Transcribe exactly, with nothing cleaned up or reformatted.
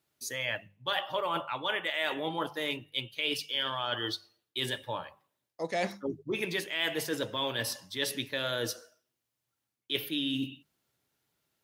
sad. But hold on, I wanted to add one more thing in case Aaron Rodgers isn't playing. Okay. So we can just add this as a bonus just because if he